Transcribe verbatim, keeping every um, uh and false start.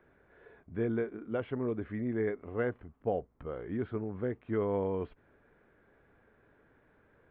del, lasciamelo definire, rap pop. Io sono un vecchio